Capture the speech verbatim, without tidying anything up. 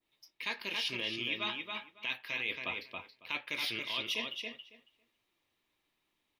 Kakršna njiva, taka repa. Kakršen oče,